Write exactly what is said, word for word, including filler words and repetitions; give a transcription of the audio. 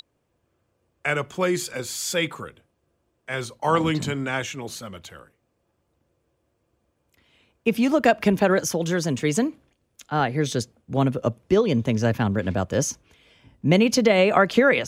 at a place as sacred as Arlington National Cemetery? If you look up Confederate soldiers and treason, uh, here's just one of a billion things I found written about this. Many today are curious